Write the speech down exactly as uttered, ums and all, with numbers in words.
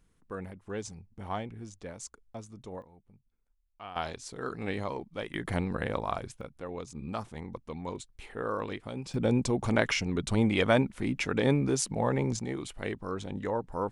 Byrne had risen behind his desk as the door opened. "I certainly hope that you can realize that there was nothing but the most purely coincidental connection between the event featured in this morning's newspapers and your performance